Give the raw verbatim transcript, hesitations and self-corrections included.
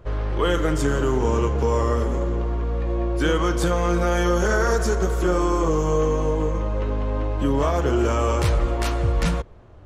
We can tear the wall apart. Table tones, now your head to the floor. You are the love.